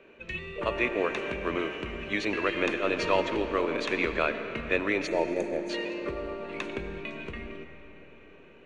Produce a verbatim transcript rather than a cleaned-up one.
Update more, remove, using the recommended uninstall tool Pro in this video guide, then reinstall the F X.